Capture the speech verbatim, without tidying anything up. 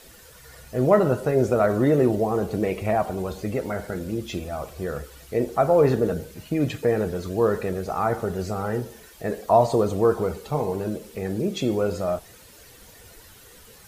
And one of the things that I really wanted to make happen was to get my friend Michi out here. And I've always been a huge fan of his work and his eye for design, and also his work with tone. And, and Michi was uh,